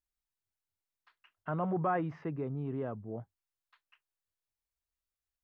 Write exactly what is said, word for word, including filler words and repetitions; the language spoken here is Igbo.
anọ mụbaa ise ga-enye iri abụọ.